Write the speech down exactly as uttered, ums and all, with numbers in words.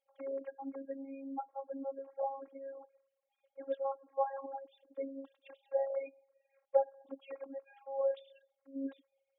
Spirit, under the name of another from you. It was on violence and things to say, but legitimate force used